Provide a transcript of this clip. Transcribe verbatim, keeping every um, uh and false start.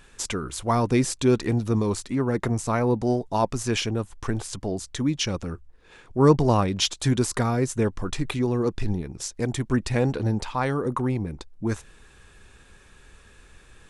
While they stood in the most irreconcilable opposition of principles to each other, were obliged to disguise their particular opinions and to pretend an entire agreement with